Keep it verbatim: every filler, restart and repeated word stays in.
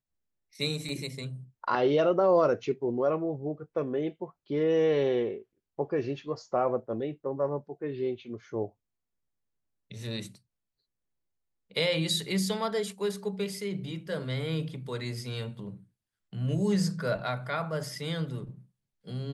Sim, sim, sim, sim. Aí era da hora, tipo, não era muvuca também porque pouca gente gostava também, então dava pouca gente no show. Justo. É, isso, isso é uma das coisas que eu percebi também, que, por exemplo, música acaba sendo